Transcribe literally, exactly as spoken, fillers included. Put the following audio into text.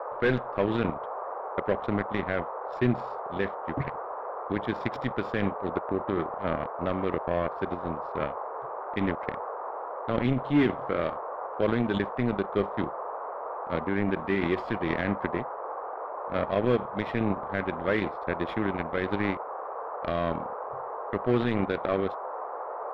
twelve thousand approximately have since left Ukraine, which is sixty percent of the total uh, number of our citizens uh, in Ukraine. Now in Kiev, uh, following the lifting of the curfew uh, during the day yesterday and today, uh, our mission had advised, had issued an advisory um, proposing that our